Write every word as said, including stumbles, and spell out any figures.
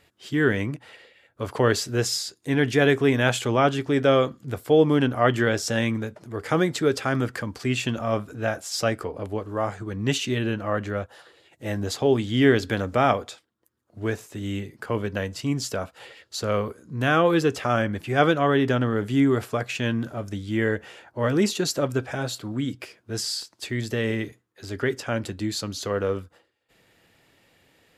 hearing. Of course, this energetically and astrologically, though, the full moon in Ardra is saying that we're coming to a time of completion of that cycle of what Rahu initiated in Ardra, and this whole year has been about with the COVID nineteen stuff. So now is a time, if you haven't already done a review, reflection of the year, or at least just of the past week, this Tuesday is a great time to do some sort of